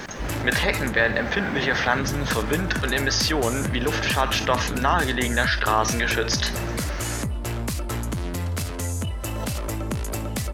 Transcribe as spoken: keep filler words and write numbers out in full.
Mit Hecken werden empfindliche Pflanzen vor Wind und Emissionen wie Luftschadstoff nahegelegener Straßen geschützt.